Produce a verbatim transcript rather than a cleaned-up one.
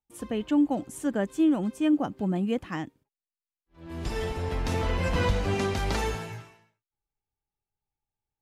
此被中共四个金融监管部门约谈。